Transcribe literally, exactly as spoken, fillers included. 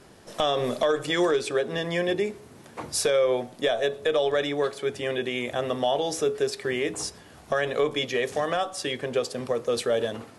Um, our viewer is written in Unity. So yeah, it, it already works with Unity, and the models that this creates are in O B J format, so you can just import those right in.